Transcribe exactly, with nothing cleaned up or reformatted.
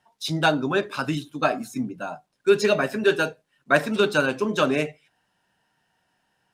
진단금을 받으실 수가 있습니다. 그래서 제가 말씀드렸, 말씀드렸잖아요. 좀 전에